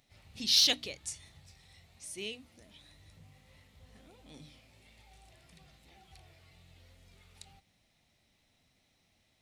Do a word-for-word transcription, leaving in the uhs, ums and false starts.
He shook it. See? Oh.